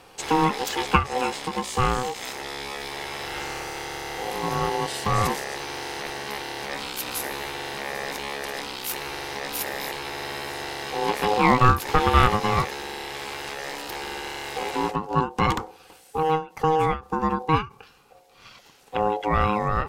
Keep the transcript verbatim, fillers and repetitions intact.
Start is with that left to the side. On the side. There's a lot else coming out of there. We leave it like that, and then we clean her up a little bit, and we dry her up.